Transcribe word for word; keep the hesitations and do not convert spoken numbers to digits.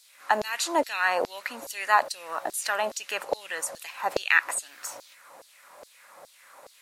Imagine a guy walking through that door and starting to give orders with a heavy accent.